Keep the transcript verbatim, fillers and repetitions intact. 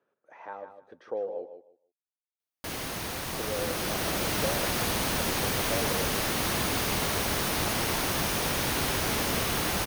have control over